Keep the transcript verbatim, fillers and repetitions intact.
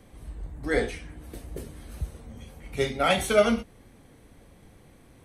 bridge. Gate nine seven.